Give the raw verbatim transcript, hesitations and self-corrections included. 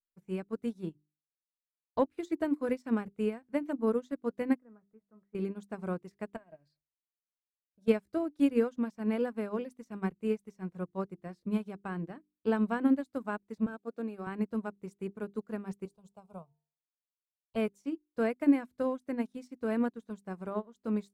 από τη γη. Όποιος ήταν χωρίς αμαρτία δεν θα μπορούσε ποτέ να κρεμαστεί στον ξύλινο σταυρό της κατάρας. Γι' αυτό ο Κύριος μας ανέλαβε όλες τις αμαρτίες της ανθρωπότητας μια για πάντα, λαμβάνοντας το βάπτισμα από τον Ιωάννη τον Βαπτιστή προτού κρεμαστεί στον σταυρό. Έτσι, το έκανε αυτό ώστε να χύσει το αίμα του στον σταυρό ως το μισθό